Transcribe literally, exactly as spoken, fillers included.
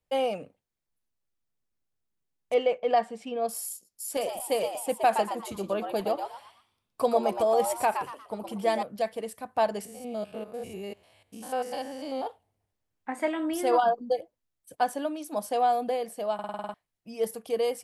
eh, el, el asesino s- se, se, se pasa el cuchillo por el cuello como método de escape, como que ya no, ya quiere escapar de ese señor, pero decide, ¿y sabes qué hace ese señor? Hace lo Se mismo. va donde, hace lo mismo, se va donde él se va. Y esto quiere decir